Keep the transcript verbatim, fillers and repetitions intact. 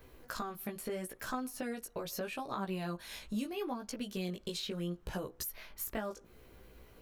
conferences, concerts, or social audio, you may want to begin issuing P O Ps, spelled